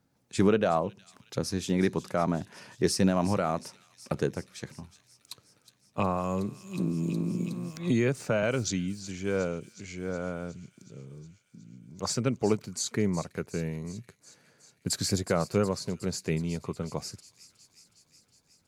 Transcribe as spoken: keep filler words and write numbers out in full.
Život je dál, třeba se ještě někdy potkáme, jestli nemám ho rád a to je tak všechno. A je fér říct, že, že vlastně ten politický marketing, vždycky se říká, to je vlastně úplně stejný jako ten klasický.